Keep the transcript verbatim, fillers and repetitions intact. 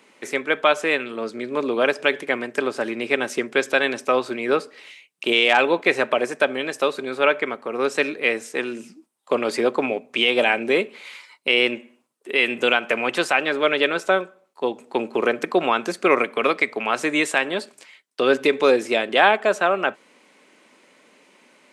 que siempre pase en los mismos lugares, prácticamente los alienígenas siempre están en Estados Unidos, que algo que se aparece también en Estados Unidos, ahora que me acuerdo, es el, es el conocido como pie grande. En, en, durante muchos años, bueno, ya no es tan co- concurrente como antes, pero recuerdo que como hace diez años, todo el tiempo decían, ya cazaron a